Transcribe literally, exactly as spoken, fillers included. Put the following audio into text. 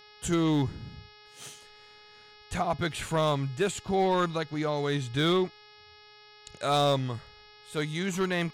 to topics from Discord like we always do. Um, so username